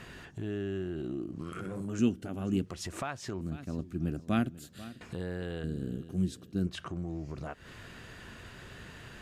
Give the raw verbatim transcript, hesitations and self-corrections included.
Uh, o jogo estava ali a parecer fácil naquela primeira parte, uh, com executantes como o Bernardo